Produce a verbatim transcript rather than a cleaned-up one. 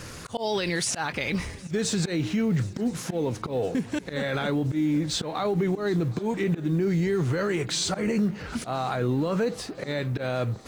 coal in your stocking. This is a huge boot full of coal, and I will be so I will be wearing the boot into the new year. Very exciting. Uh, I love it, and uh,